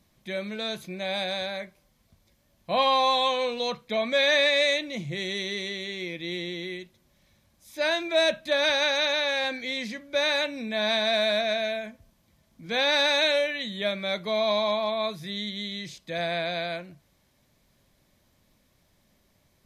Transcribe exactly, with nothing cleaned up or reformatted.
Tömlösnek hallottam én hírét, szenvedtem is benne, verje meg az Isten.